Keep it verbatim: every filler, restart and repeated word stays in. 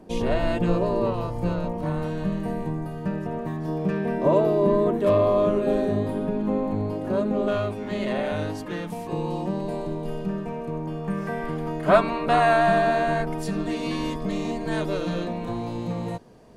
Shadow of the pines. Oh, darling, come love me as before. Come back to leave me nevermore.